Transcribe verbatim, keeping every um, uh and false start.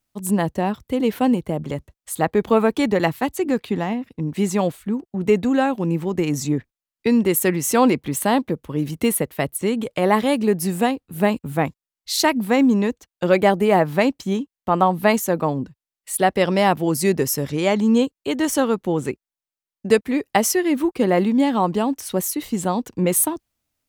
ordinateur, téléphone et tablette. Cela peut provoquer de la fatigue oculaire, une vision floue ou des douleurs au niveau des yeux. Une des solutions les plus simples pour éviter cette fatigue est la règle du vingt vingt vingt. Chaque vingt minutes, regardez à vingt pieds pendant vingt secondes. Cela permet à vos yeux de se réaligner et de se reposer. De plus, assurez-vous que la lumière ambiante soit suffisante, mais sans